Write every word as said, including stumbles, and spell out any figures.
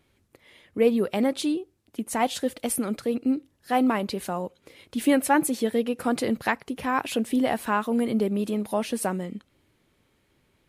Radio Energy, die Zeitschrift Essen und Trinken, Rhein-Main T V. Die vierundzwanzigjährige konnte in Praktika schon viele Erfahrungen in der Medienbranche sammeln.